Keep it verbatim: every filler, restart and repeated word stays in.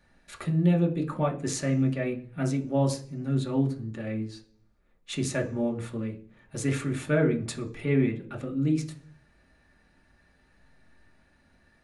can never be quite the same again as it was in those olden days, she said mournfully, as if referring to a period of at least